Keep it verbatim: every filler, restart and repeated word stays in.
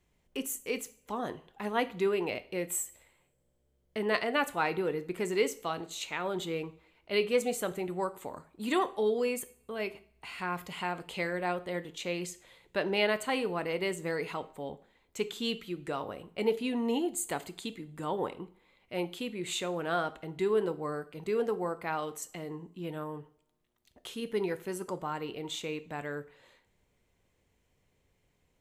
it's it's fun. I like doing it. It's and that and that's why I do it, is because it is fun, it's challenging, and it gives me something to work for. You don't always like have to have a carrot out there to chase, but man, I tell you what, it is very helpful to keep you going. And if you need stuff to keep you going and keep you showing up and doing the work and doing the workouts and, you know, keeping your physical body in shape better,